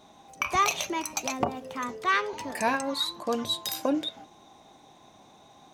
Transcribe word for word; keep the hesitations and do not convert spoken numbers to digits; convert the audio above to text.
Das schmeckt ja lecker, danke. Chaos, Kunst und